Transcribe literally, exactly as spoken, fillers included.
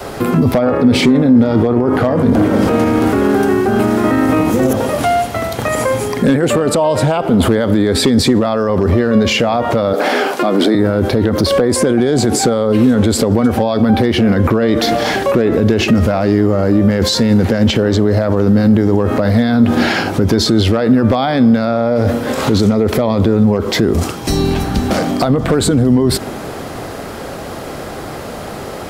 We'll fire up the machine and uh, go to work carving. And here's where it all happens. We have the uh, C N C router over here in the shop, uh, obviously uh, taking up the space that it is. It's uh, you know, just a wonderful augmentation and a great, great addition of value. Uh, you may have seen the bench areas that we have where the men do the work by hand, but this is right nearby, and uh, there's another fellow doing work too. I'm a person who moves